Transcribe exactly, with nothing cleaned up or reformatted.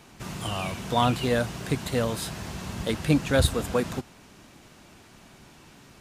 uh, blonde hair, pigtails, a pink dress with white polka